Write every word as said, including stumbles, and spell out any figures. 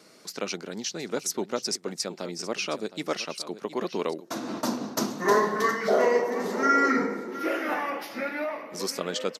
Straży Granicznej we współpracy z policjantami z Warszawy i warszawską prokuraturą. Z ustaleń śledczych